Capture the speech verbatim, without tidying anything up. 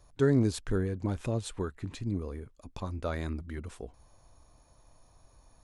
During this period, my thoughts were continually upon Diane the Beautiful.